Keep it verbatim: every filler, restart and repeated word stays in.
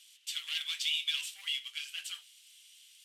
to write a bunch of emails for you because that's a